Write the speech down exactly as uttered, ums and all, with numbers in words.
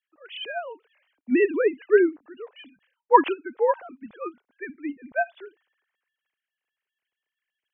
are shelved midway through production or just before them because simply investors